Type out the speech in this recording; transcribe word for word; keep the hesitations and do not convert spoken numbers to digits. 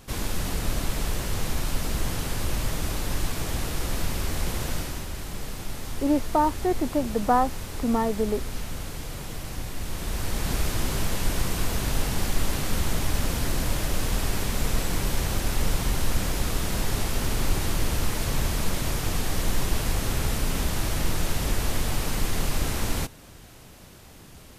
It is faster to take the bus to my village.